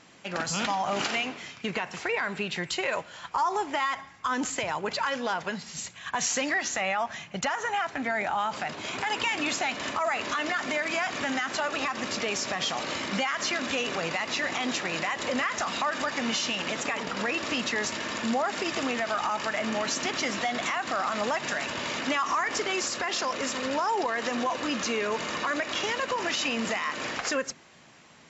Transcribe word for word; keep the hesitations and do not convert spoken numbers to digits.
or a small opening. You've got the free arm feature too. All of that on sale, which I love. When it's a Singer sale, it doesn't happen very often. And again, you're saying, all right, I'm not there yet, then that's why we have the Today Special. That's your gateway, that's your entry, that's, and that's a hard-working machine. It's got great features, more feet than we've ever offered, and more stitches than ever on electric. Now, our Today Special is lower than what we do our mechanical machines at. So it's